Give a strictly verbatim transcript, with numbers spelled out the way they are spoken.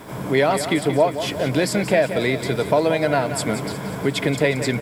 We ask you to watch and listen carefully to the following announcement, which contains important